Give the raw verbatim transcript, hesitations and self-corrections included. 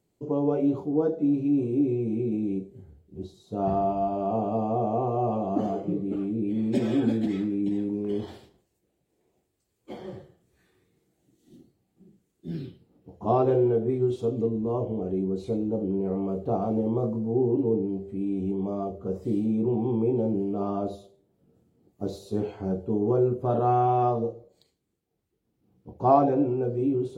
wa ikhwatihi lis-sa'ilin. Qala an-nabiy sallallahu alaihi wasallam ni'matan maghbunun fihima kathirun minan nas as-sihhatu wal faragh. Qala an-nabiy